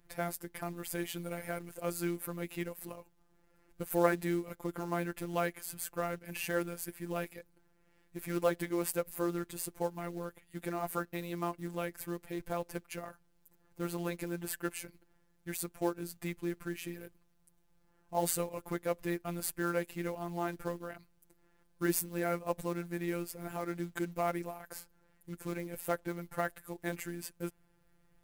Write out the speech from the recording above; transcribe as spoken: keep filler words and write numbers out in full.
fantastic conversation that I had with Azu from Aikido Flow. Before I do, a quick reminder to like, subscribe, and share this if you like it. If you would like to go a step further to support my work, you can offer any amount you like through a PayPal tip jar. There's a link in the description. Your support is deeply appreciated. Also, a quick update on the Spirit Aikido online program. Recently, I've uploaded videos on how to do good body locks, including effective and practical entries as